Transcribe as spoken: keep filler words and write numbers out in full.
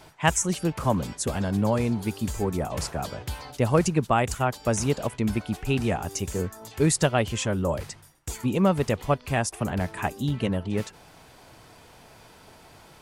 Herzlich willkommen zu einer neuen Wikipedia-Ausgabe. Der heutige Beitrag basiert auf dem Wikipedia-Artikel Österreichischer Lloyd. Wie immer wird der Podcast von einer K I generiert